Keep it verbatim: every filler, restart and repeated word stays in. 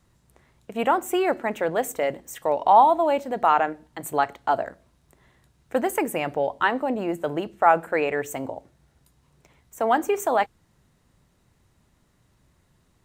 If you don't see your printer listed, scroll all the way to the bottom and select Other. For this example, I'm going to use the Leapfrog Creator Single. So once you select